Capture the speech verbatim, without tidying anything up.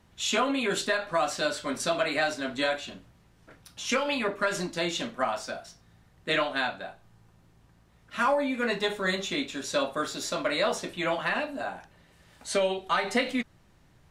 Show me your step process when somebody has an objection. Show me your presentation process. They don't have that. How are you going to differentiate yourself versus somebody else if you don't have that? So I take you